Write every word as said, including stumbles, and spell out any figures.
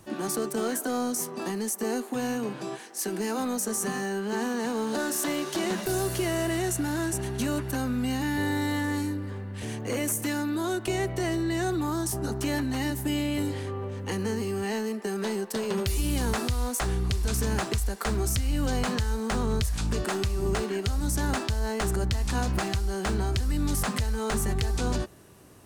Nosotros dos en este juego siempre vamos a ser relevo. Yo sé que tú quieres más, yo también. Este amor que tenemos no tiene fin. En el nivel intermedio tú y yo brillamos, juntos en la pista como si bailamos. Ven conmigo, baby, vamos a la discoteca, bailando de una vez mi música no es secreto.